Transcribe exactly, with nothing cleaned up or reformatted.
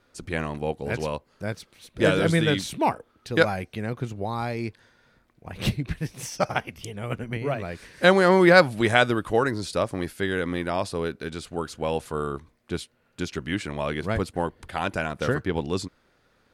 It's a piano and vocal that's, as well. That's yeah. I mean, the, that's smart to yep. like you know because why, why keep it inside? You know what I mean? Right. Like, and we I mean, we have we had the recordings and stuff, and we figured. I mean, also it, it just works well for just distribution. While it just right. puts more content out there sure. for people to listen.